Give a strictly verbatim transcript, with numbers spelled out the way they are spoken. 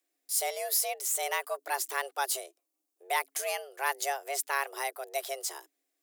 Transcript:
Seleucid सेनाको प्रस्थानपछि Bactrian राज्य विस्तार भएको देखिन्छ।